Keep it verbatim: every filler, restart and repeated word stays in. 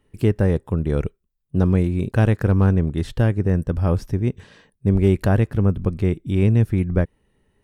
ನಿಕೇತಾ ಯಕ್ಕುಂಡಿಯವರು. ನಮ್ಮ ಈ ಕಾರ್ಯಕ್ರಮ ನಿಮ್ಗೆ ಇಷ್ಟ ಆಗಿದೆ ಅಂತ ಭಾವಿಸ್ತೀವಿ. ನಿಮಗೆ ಈ ಕಾರ್ಯಕ್ರಮದ ಬಗ್ಗೆ ಏನೇ ಫೀಡ್ಬ್ಯಾಕ್